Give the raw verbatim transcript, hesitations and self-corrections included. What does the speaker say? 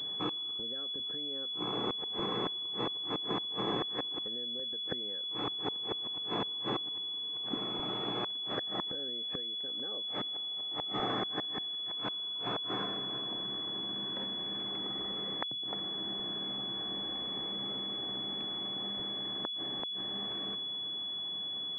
without the preamp, and then with the preamp. Let me show you something else.